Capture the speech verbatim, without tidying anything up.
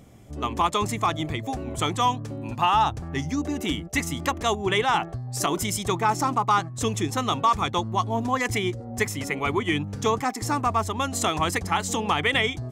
臨化妝師發現皮膚唔上妝，唔怕，嚟 U Beauty 即時急救護理啦！首次試造價三百八，送全身淋巴排毒或按摩一次，即時成為會員，仲有價值三百八十蚊上海式刷送埋俾你。